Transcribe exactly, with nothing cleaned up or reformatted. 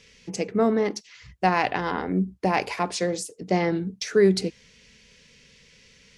moment that um, that captures them true to